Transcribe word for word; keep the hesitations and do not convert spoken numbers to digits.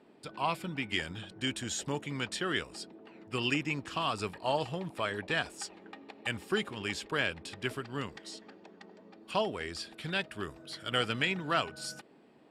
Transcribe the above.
often begin due to smoking materials, the leading cause of all home fire deaths, and frequently spread to different rooms. Hallways connect rooms and are the main routes